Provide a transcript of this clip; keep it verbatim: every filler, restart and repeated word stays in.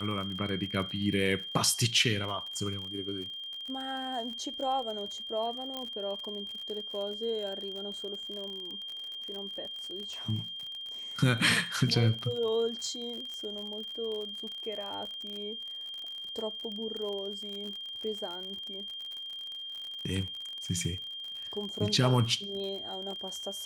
allora mi pare di capire pasticcera, va, se vogliamo dire così. Ma ci provano, ci provano, però come in tutte le cose arrivano solo fino a un, fino a un pezzo, diciamo. Certo. Molto dolci, sono molto zuccherati, troppo burrosi, pesanti. Sì, sì, sì. Diciamo... Confrontarsi a una pasta